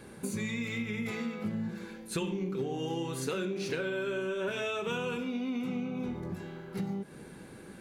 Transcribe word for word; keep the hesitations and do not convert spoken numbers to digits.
Sie zum großen Sterben.